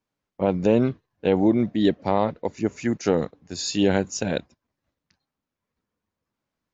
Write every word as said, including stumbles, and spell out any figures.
But then they wouldn't be a part of your future, the seer had said.